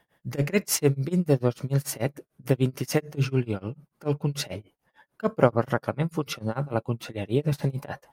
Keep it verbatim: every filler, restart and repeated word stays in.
Decret cent vint de dos mil set, de vint-i-set de juliol, del Consell, que aprova el Reglament Funcional de la Conselleria de Sanitat.